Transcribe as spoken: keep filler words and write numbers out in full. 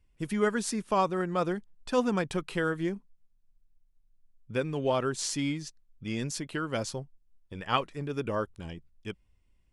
If you ever see Father and Mother, tell them I took care of you." Then the water seized the insecure vessel, and out into the dark night it